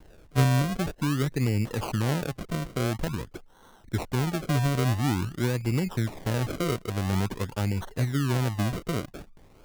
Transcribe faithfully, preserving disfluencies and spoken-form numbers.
the members do recommend a small open for the public. The standards we have in view are of dimensions far short of the limits of almost every one of these sports.